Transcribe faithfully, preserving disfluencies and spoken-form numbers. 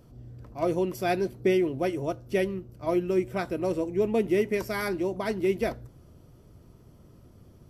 oi hôn sai nó pe dùng vậy hót chanh oi lôi khát từ nó sống yuan bên dưới pe xa vô bán gì chắc